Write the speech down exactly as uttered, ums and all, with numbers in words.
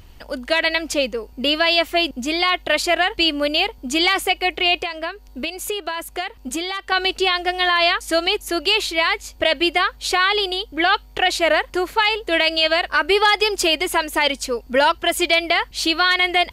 ഉദ്ഘാടനം ചെയ്തു. ഡിവൈഎഫ്ഐ ജില്ലാ ട്രഷറർ പി മുനീർ, ജില്ലാ സെക്രട്ടേറിയറ്റ് അംഗം ബിൻസി ഭാസ്കർ, ജില്ലാ കമ്മിറ്റി അംഗങ്ങളായ സുമിത്, സുകേഷ് രാജ്, പ്രഭിത, ശാലിനി, ബ്ലോക്ക് ട്രഷറർ തുഫൈൽ തുടങ്ങിയവർ അഭിവാദ്യം ചെയ്ത് സംസാരിച്ചു. Block president Sivanandan